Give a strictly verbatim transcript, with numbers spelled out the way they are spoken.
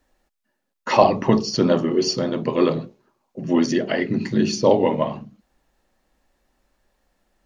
Karl putzte nervös seine Brille, obwohl sie eigentlich sauber war.